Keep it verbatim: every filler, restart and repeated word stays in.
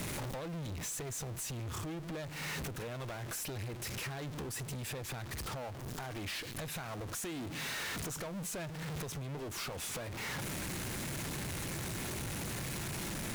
alle Saisonziele kübeln. Der Trainerwechsel hat keinen positiven Effekt gehabt. Er ist ein Fehler gewesen. Das Ganze, das müssen wir aufschaffen.